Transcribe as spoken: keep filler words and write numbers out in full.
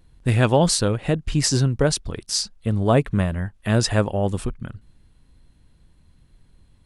They have also headpieces and breastplates, in like manner as have all the footmen.